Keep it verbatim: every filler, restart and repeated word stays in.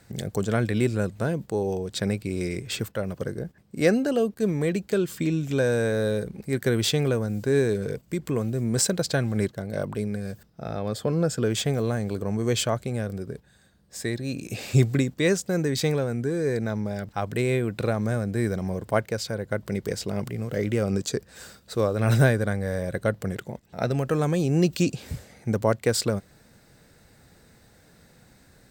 கொஞ்ச நாள் டெல்லியில் இருந்தேன், இப்போது சென்னைக்கு ஷிஃப்ட் ஆன பிறகு எந்த அளவுக்கு மெடிக்கல் ஃபீல்டில் இருக்கிற விஷயங்களை வந்து பீப்புள் வந்து மிஸ் அண்டர்ஸ்டாண்ட் பண்ணியிருக்காங்க அப்படின்னு அவன் சொன்ன சில விஷயங்கள்லாம் எங்களுக்கு ரொம்பவே ஷாக்கிங்காக இருந்தது. சரி, இப்படி பேசின இந்த விஷயங்களை வந்து நம்ம அப்படியே விட்டுறாமல் வந்து இதை நம்ம ஒரு பாட்காஸ்ட்டாக ரெக்கார்ட் பண்ணி பேசலாம் அப்படின்னு ஒரு ஐடியா வந்துச்சு. ஸோ அதனால தான் இதை நாங்கள் ரெக்கார்ட் பண்ணியிருக்கோம். அது மட்டும் இல்லாமல் இன்றைக்கி இந்த பாட்காஸ்ட்டில்